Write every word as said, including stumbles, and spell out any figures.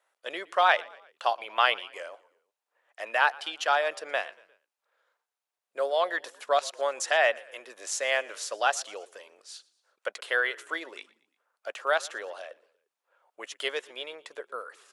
A new pride taught me mine ego, and that teach I unto men. No longer to thrust one's head into the sand of celestial things, but to carry it freely, a terrestrial head, which giveth meaning to the earth.